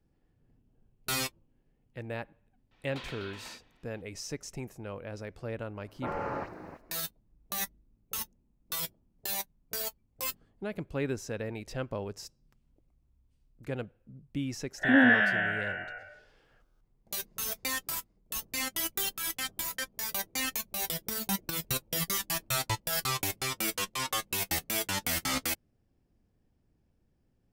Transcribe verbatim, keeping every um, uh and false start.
And that enters then a sixteenth note as I play it on my keyboard. And I can play this at any tempo. It's going to be sixteenth notes in the end.